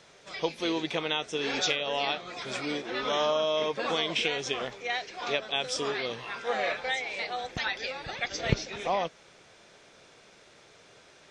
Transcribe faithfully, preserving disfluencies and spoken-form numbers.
Hopefully we'll be coming out to the U K a lot because we love playing shows here. Yep. Yep, absolutely. Great. Oh, thank you. Congratulations. Oh.